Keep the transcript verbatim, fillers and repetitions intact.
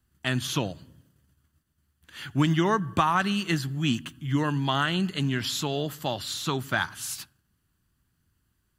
and soul. When your body is weak, your mind and your soul fall so fast.